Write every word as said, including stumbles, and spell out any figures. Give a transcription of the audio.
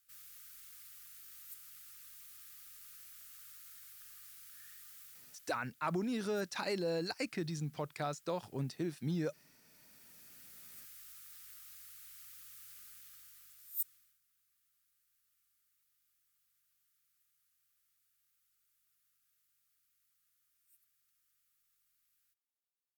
Dann abonniere, teile, like diesen Podcast doch und hilf mir.